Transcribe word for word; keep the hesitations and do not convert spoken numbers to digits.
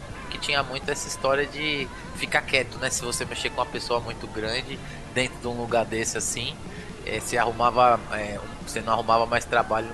Que tinha muito essa história de ficar quieto, né? Se você mexer com uma pessoa muito grande dentro de um lugar desse assim, é, você arrumava, é, você não arrumava mais trabalho